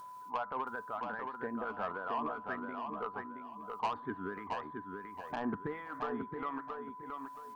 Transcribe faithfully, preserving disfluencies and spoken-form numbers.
Whatever the contract tenders are there, all are pending, all the pending, the cost is very high, and paid by kilometer.